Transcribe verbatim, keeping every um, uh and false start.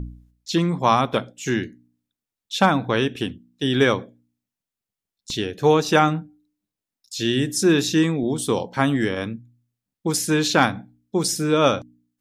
精华短句忏悔品第六，解脱相，即自心无所攀缘，不思善，不思恶，